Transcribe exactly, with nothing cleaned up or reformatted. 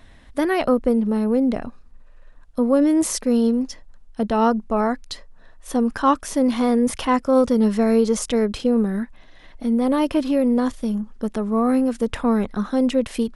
Then I opened my window. A woman screamed, a dog barked, some cocks and hens cackled in a very disturbed humor, and then I could hear nothing but the roaring of the torrent a hundred feet